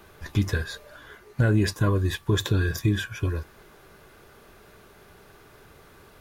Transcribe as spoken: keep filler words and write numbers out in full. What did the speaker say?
mezquitas, nadie estaba dispuesto a decir sus oraciones.